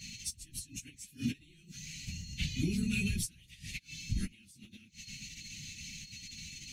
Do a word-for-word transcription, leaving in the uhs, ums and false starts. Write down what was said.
Tips and tricks for radio. Go over to my website.